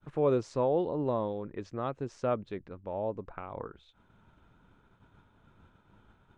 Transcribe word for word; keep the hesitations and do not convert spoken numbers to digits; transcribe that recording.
For the soul alone is not the subject of all the powers.